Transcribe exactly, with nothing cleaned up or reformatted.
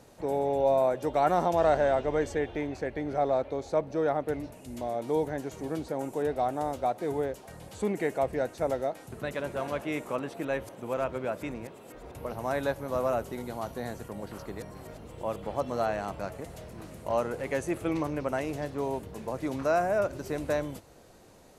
तो जो गाना हमारा है अगर भाई सेटिंग सेटिंग झाला, तो सब जो यहाँ पे लोग हैं, जो स्टूडेंट्स हैं, उनको ये गाना गाते हुए सुन के काफ़ी अच्छा लगा। इतना कहना चाहूँगा कि कॉलेज की लाइफ दोबारा कभी आती नहीं है, पर हमारी लाइफ में बार बार आती है, क्योंकि हम आते हैं ऐसे प्रमोशंस के लिए, और बहुत मज़ा आया यहाँ पे आके। और एक ऐसी फिल्म हमने बनाई है जो बहुत ही उम्दा है, एट द सेम टाइम